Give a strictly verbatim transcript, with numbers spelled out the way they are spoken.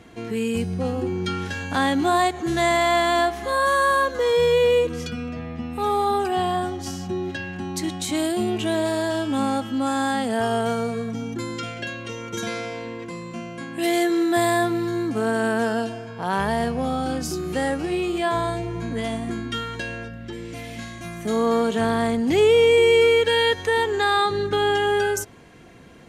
People I might never meet, or else to children of my own. Remember, I was very young then, thought I needed the numbers